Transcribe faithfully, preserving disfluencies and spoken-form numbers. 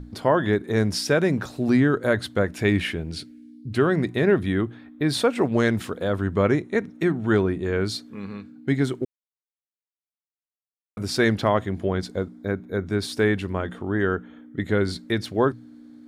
Target and setting clear expectations during the interview is such a win for everybody. It it really is. Mm-hmm. Because the same talking points at, at, at this stage of my career, because it's worked.